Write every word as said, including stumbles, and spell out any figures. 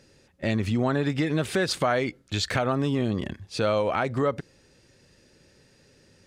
And if you wanted to get in a fist fight, just cut on the union. So I grew up